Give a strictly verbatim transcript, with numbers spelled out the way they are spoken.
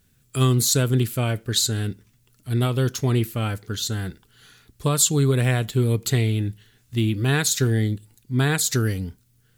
owns seventy-five percent, another twenty-five percent. Plus, we would have had to obtain the mastering mastering